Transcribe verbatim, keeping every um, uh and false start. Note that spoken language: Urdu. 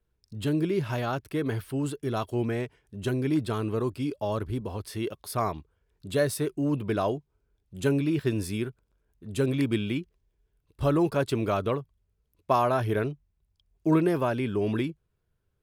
جنگلی حیات کے محفوظ علاقوں میں جنگلی جانوروں کی اور بھی بہت سی اقسام جیسے اود بلاؤ، جنگلی خنزیر، جنگلی بلی، پھلوں کا چمگادڑ، پاڑا ہرن، اڑنے والی لومڑی.